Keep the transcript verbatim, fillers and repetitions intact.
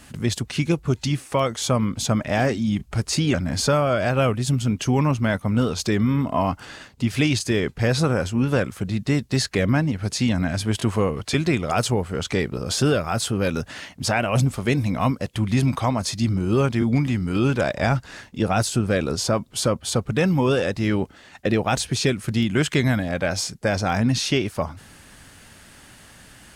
hvis du kigger på de folk, som, som er i partierne, så er der jo ligesom sådan en turnus med at komme ned og stemme, og de fleste passer deres udvalg, fordi det, det skal man i partierne. Altså hvis du får tildelt retsordførerskabet og sidder i retsudvalget, så er der også en forventning om, at du ligesom kommer til de møder, det ugentlige møde, der er i retsudvalget. Så, så, så på den måde er det jo, er det jo ret specielt, fordi løsgængerne er deres, deres egne chefer.